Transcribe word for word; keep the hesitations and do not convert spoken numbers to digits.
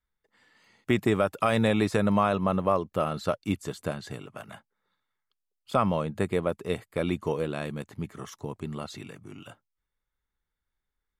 Pitivät aineellisen maailman valtaansa itsestäänselvänä. Samoin tekevät ehkä likoeläimet mikroskoopin lasilevyllä.